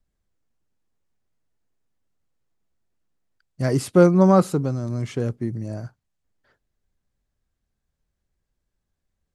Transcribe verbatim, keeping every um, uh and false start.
Ya ispanlamazsa ben onu şey yapayım ya.